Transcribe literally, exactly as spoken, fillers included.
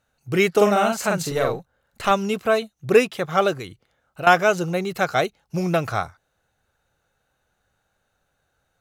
ब्रिटनआ सानसेयाव थाम निफ्राय ब्रै खेबहालागै रागा जोंनायनि थाखाय मुंदांखा।